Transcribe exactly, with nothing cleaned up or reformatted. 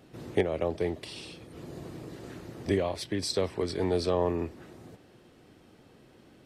You know, I don't think the off-speed stuff was in the zone